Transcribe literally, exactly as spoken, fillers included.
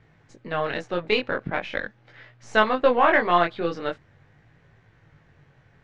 known as the vapor pressure. Some of the water molecules in the